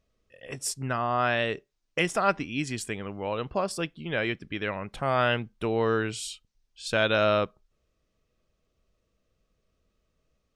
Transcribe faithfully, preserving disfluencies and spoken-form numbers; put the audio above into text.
it's not it's not the easiest thing in the world. And plus, like, you know, you have to be there on time, doors, setup.